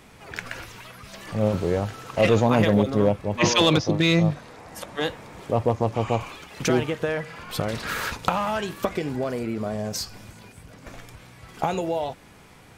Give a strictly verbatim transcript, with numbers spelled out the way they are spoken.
Oh, booyah. Oh, there's one underneath you. Left, left, left, left, left, me. Left, left, left, left, left. I'm trying to get there. Sorry. Ah, oh, he fucking one eighty my ass. On the wall.